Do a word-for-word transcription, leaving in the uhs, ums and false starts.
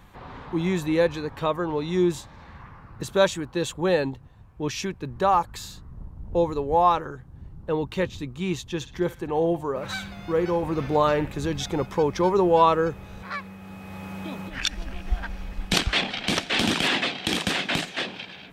We'll use the edge of the cover, and we'll use, especially with this wind, we'll shoot the ducks over the water, and we'll catch the geese just drifting over us, right over the blind, because they're just going to approach over the water.